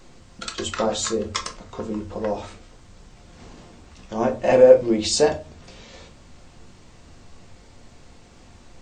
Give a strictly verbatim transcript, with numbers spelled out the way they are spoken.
just by seeing a cover you pull off. Alright, error reset.